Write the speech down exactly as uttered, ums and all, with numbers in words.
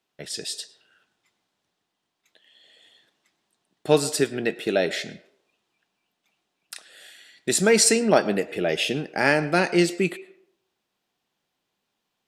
racist. Positive manipulation. This may seem like manipulation, and that is because